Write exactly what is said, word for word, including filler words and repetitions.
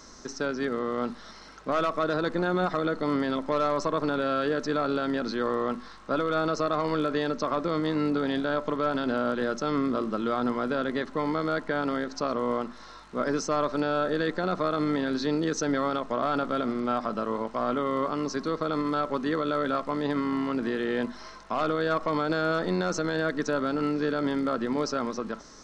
يستهزئون ولقد أهلكنا ما حولكم من القرى وصرفنا الآيات لعلهم يرجعون فلولا نصرهم الذين اتخذوا من دون الله قربانا آلهة بل ضلوا عنهم وذلك إفكهم وما كانوا يفترون وإذ صرفنا إليك نفرا من الجن يستمعون القرآن فلما حضروه قالوا أنصتوا فلما قضي ولوا إلى قومهم منذرين قالوا يا قومنا إنا سمعنا كتابا أنزل من بعد موسى مصدقا